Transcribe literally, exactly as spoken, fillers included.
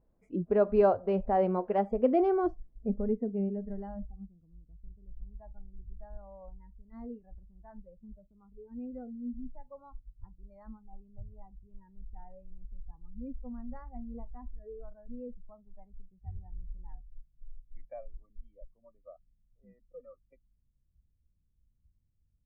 y propio de esta democracia que tenemos. Es por eso que del otro lado estamos en comunicación telefónica con el diputado nacional y representante de Juntos Somos Río Negro, Luis Villacomo, a quien le damos la bienvenida aquí en la mesa de Necesitamos. Luis, ¿cómo andás? Daniela Castro, Diego Rodríguez y Juan Cucarese te saludan de este lado. ¿Qué tal? Buen día, ¿cómo les va? Eh, bueno,